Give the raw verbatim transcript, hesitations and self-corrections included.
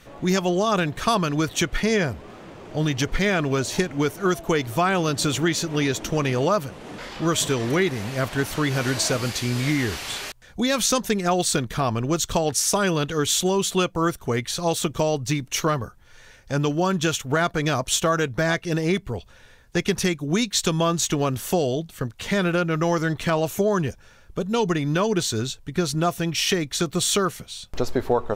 We have a lot in common with Japan. Only Japan was hit with earthquake violence as recently as twenty eleven. We're still waiting after three hundred seventeen years. We have something else in common, what's called silent or slow slip earthquakes, also called deep tremor. And the one just wrapping up started back in April. They can take weeks to months to unfold from Canada to Northern California, but nobody notices because nothing shakes at the surface. Just before